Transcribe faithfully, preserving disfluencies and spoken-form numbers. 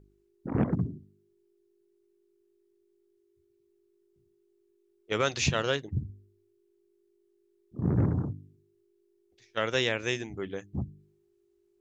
Ya ben dışarıdaydım. Dışarıda yerdeydim böyle.